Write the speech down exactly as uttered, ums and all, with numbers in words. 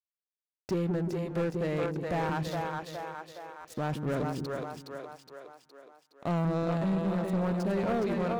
Damon Day birthday bash slash roast. Uh, and I want to tell you, oh, you want to